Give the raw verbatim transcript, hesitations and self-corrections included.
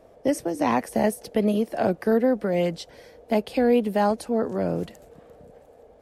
This was accessed beneath a girder bridge that carried Valtort Road.